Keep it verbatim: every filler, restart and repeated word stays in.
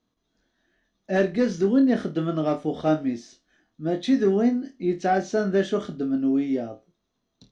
Argaz d win ixeddmen ɣef uxxam-is, mačči d win yettɛassan d acu xeddmen wiyaḍ.